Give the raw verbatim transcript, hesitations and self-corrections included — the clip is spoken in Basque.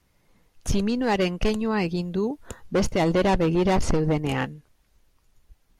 Tximinoaren keinua egin du beste aldera begira zeudenean.